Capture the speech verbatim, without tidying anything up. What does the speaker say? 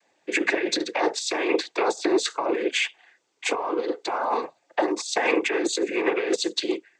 Educated at Saint Augustine's College, Charlottetown, and Saint Joseph University,